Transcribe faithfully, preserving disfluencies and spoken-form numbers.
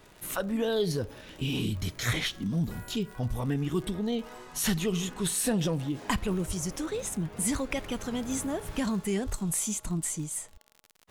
fabuleuse et des crèches du monde entier. On pourra même y retourner. Ça dure jusqu'au cinq janvier. Appelons l'office de tourisme zéro quatre quatre-vingt-dix-neuf quarante et un trente-six trente-six.